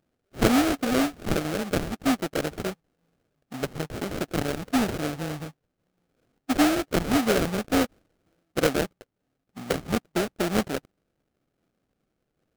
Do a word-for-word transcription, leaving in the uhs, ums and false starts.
دنیا بھر دنیا گاہکوں کی طرف سے بہت سی شکایات موصول ہوئی ہیں جن میں کہا گیا ہے کہ پروڈکٹ بہت بے قیمت ہے۔